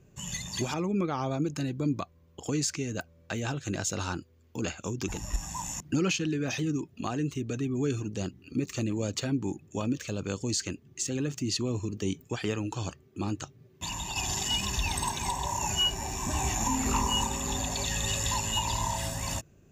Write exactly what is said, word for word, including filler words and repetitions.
waxa lagu magacaabaa midani Bamba qoyskeeda ayaa halkani asal ahaan u leh oo degan nolosha libaaxyadu maalintii badiba way hurdaan midkani waa Jambu waa mid kala bay qoyskan isaga laftiisa waa hurday wax yar uun ka hor maanta